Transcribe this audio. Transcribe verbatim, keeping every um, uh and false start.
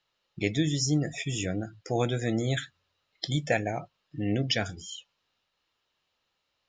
Les deux usines fusionnent pour redevenir l'Itala Nujarvi.